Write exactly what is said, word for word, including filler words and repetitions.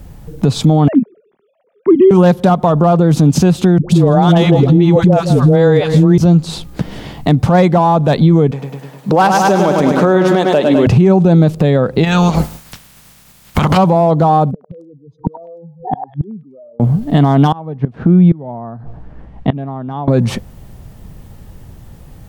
this morning. We do lift up our brothers and sisters who are unable to be with us for various reasons, and pray, God, that you would bless them with encouragement, that you would heal them if they are ill. But above all, God, that they would just grow as we grow in our knowledge of who you are and in our knowledge